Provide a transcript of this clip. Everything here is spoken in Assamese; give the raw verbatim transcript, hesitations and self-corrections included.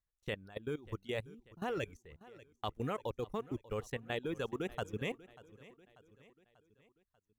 চেন্নাইলৈ উভতি আহি ভাল লাগিছে। আপোনাৰ অটোখন উত্তৰ চেন্নাইলৈ যাবলৈ সাজুনে?